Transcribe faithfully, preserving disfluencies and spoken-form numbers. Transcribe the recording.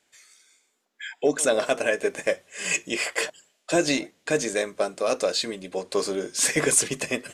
奥さんが働いてて、いうか、家事、家事全般と、あとは趣味に没頭する生活みたいな。